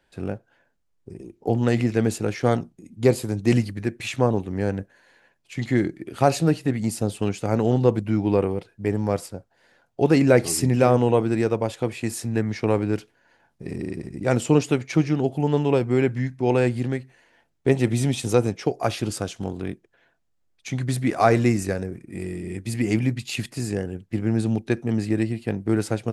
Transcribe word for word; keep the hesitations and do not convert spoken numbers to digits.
Mesela e, onunla ilgili de mesela şu an gerçekten deli gibi de pişman oldum yani. Çünkü karşımdaki de bir insan sonuçta. Hani onun da bir duyguları var. Benim varsa. O da illaki Tabii sinirli ki. an olabilir ya da başka bir şeye sinirlenmiş olabilir. Ee, yani sonuçta bir çocuğun okulundan dolayı böyle büyük bir olaya girmek bence bizim için zaten çok aşırı saçma oldu. Çünkü biz bir aileyiz yani. Ee, biz bir evli bir çiftiz yani. Birbirimizi mutlu etmemiz gerekirken böyle saçma